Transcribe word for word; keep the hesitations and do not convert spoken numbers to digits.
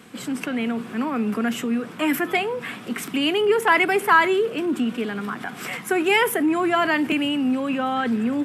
లో నేను you know I'm gonna show you everything, explaining you sorry by sorry in detail అనమాట. So yes, new year అంటేనే new year, new